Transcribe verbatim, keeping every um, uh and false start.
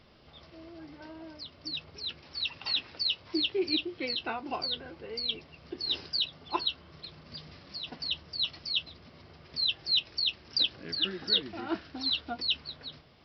You can't, you can't stop hard enough to eat. They're pretty pretty, dude.